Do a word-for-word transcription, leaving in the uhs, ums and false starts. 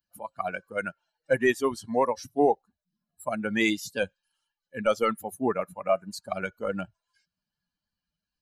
verkallen können. Et is aus Muttersprach von de meeste. En dat is einfach froh, dat wir dat ins Kalle können.